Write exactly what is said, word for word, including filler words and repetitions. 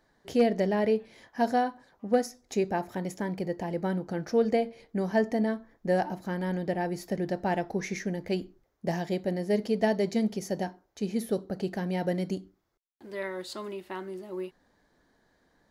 خیر د لارې هغه وس چې په افغانستان کې د طالبانو کنټرول دی نو هلته نه د افغانانو د راوستلو دپاره کوششونه کوي. د هغې په نظر کې دا د جنګ کیسه ده چې هیڅوک پکې کامیابه نه دي.